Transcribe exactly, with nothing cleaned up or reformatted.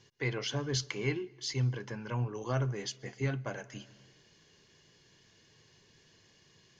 pero sabes que él siempre tendrá un lugar de especial para ti.